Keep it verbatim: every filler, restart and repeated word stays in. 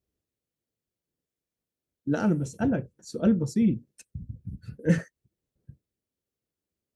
لا، انا بسألك سؤال بسيط.